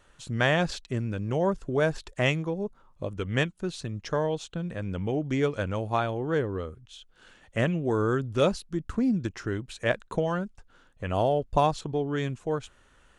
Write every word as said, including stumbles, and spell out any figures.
massed in the northwest angle of the Memphis and Charleston and the Mobile and Ohio railroads, and were thus between the troops at Corinth and all possible reinforcements.